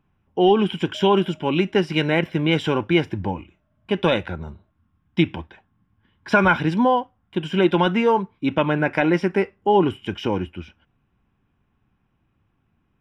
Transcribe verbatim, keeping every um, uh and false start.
όλους τους εξόριστους πολίτες για να έρθει μια ισορροπία στην πόλη. Και το έκαναν. Τίποτε. Ξανά χρησμό και τους λέει το μαντίο, είπαμε να καλέσετε όλους τους εξόριστους.